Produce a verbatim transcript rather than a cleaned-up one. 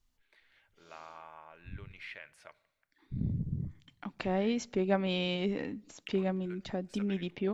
La l'onniscienza. Ok, spiegami, spiegami, cioè dimmi di più.